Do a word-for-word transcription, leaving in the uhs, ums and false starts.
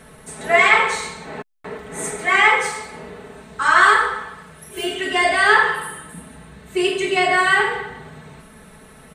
Stretch, stretch, up, feet together, feet together.